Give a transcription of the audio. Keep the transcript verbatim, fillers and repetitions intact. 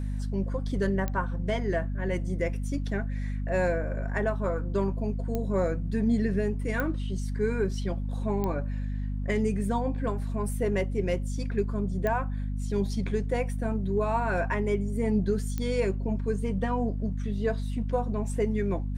ce concours qui donne la part belle à la didactique. Hein. Euh, alors, dans le concours deux mille vingt et un, puisque si on reprend un exemple en français mathématiques, le candidat, si on cite le texte, hein, doit analyser un dossier composé d'un ou, ou plusieurs supports d'enseignement.